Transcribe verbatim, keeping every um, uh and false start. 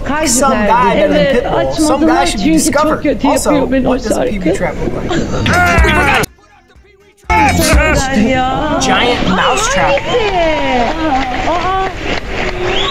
Some guy better than Pitbull. Some guy should be discovered. Also, what does a P V trap look like? We forgot to put up the P V trap! Giant mouse trap.